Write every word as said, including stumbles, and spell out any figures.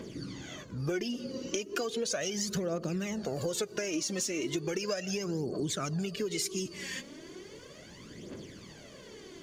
बड़ी एक का उसमें साइज़ थोड़ा कम है, तो हो सकता है इसमें से जो बड़ी वाली है वो उस आदमी की हो जिसकी